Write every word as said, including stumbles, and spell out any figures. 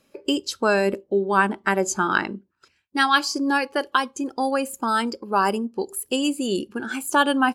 each word one at a time. Now, I should note that I didn't always find writing books easy. When I started my